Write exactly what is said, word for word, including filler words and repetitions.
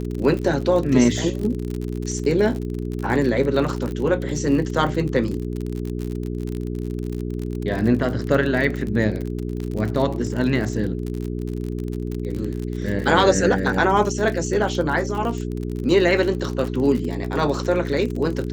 وانت هتقعد ماشي تسالني اسئله عن اللعيب اللي انا اخترته لك، بحيث ان انت تعرف انت مين. يعني انت هتختار اللعيب في دماغك وهتقعد تسألني أسئلة. جميل. انا هقعد اسالك آه... انا هقعد اسالك اسئله عشان عايز اعرف مين اللعيب اللي انت اخترته لي. يعني انا بختار لك لعيب وانت